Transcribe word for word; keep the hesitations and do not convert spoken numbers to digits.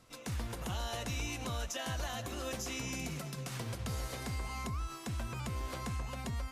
भारी मजा लागुची।